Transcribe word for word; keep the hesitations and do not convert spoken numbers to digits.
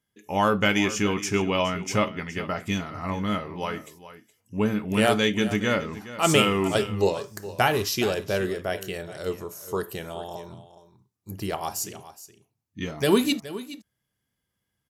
are Betty Ashfield, Chilwell, and Chuck going to get back in? I don't know. Like, when when yeah. are they good to go? I mean, so, like, look, Badiashile better get back in over freaking um, Diassi. Yeah. Then we could. Then we could.